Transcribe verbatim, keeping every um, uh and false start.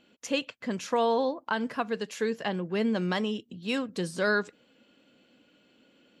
Take control, uncover the truth, and win the money you deserve.